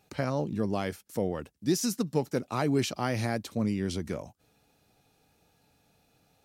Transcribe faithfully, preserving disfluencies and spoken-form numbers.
propel your life forward. This is the book that I wish I had twenty years ago.